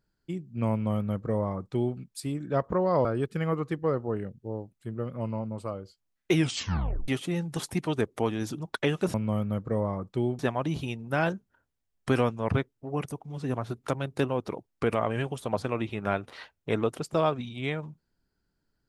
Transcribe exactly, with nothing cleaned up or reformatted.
Y no, no, no he probado. ¿Tú sí le has probado? ¿Ellos tienen otro tipo de pollo? ¿O simplemente, o no, no sabes? Ellos, ellos tienen dos tipos de pollo. Es uno- hay uno que se No, no, no he probado. ¿Tú llama original, pero no recuerdo cómo se llama exactamente el otro. Pero a mí me gustó más el original. El otro estaba bien,